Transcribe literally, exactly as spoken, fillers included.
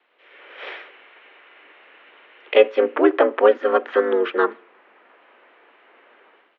Этим пультом пользоваться нужно.